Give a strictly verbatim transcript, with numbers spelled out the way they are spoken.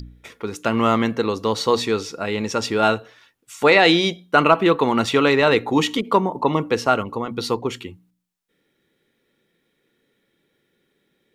pues están nuevamente los dos socios ahí en esa ciudad. ¿Fue ahí tan rápido como nació la idea de Kushki? ¿Cómo, cómo empezaron? ¿Cómo empezó Kushki?